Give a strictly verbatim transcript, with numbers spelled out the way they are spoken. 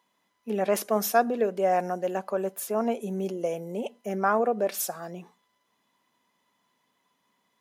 Il responsabile odierno della collezione I Millenni è Mauro Bersani.